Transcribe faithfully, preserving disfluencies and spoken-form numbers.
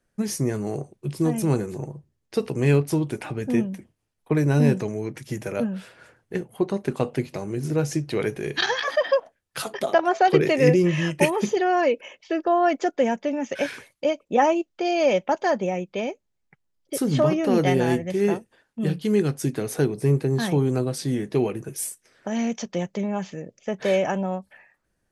主にあの、うちのはい。妻にあの、ちょっと目をつぶって食べうん。てって、これ何やとうん。思うって聞いたら、うん。え、ホタテ買ってきたん珍しいって言われて、買ったって、騙さこれエれてる。リンギって。面白い。すごい。ちょっとやってみます。え、え、焼いて、バターで焼いて、でそうです。醤バターで油みたいなあれですか？焼いて、うん。焼き目がついたら最後全体にはい。醤油流し入れて終わりです。えー、ちょっとやってみます。そうやって、あの、